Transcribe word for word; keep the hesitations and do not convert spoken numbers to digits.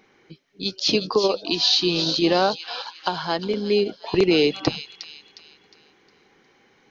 y ikigo ishingira ahanini kuri Leta